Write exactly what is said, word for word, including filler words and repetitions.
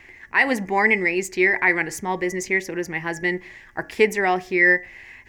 I was born and raised here. I run a small business here, so does my husband. Our kids are all here.